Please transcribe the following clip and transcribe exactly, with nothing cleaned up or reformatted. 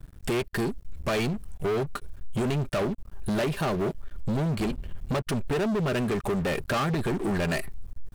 தேக்கு, pine, okay, யுனிங்டவ், லைஹாவோ, மூங்கில் மற்றும் பிரம்பு மரங்கள் கொண்ட காடுகள் உள்ளன.